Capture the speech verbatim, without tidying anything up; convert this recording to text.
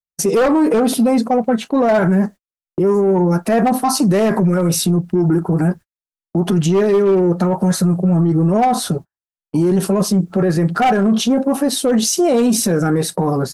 Eu, eu estudei em escola particular, né? Eu até não faço ideia como é o ensino público, né? Outro dia eu estava conversando com um amigo nosso e ele falou assim, por exemplo, cara, eu não tinha professor de ciências na minha escola.